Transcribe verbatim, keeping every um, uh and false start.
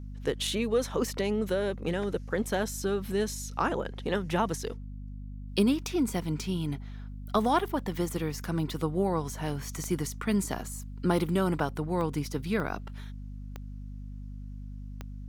that she was hosting the, you know, the princess of this island, you know, Javasu. In eighteen seventeen, a lot of what the visitors coming to the Worrells house to see this princess might have known about the world east of Europe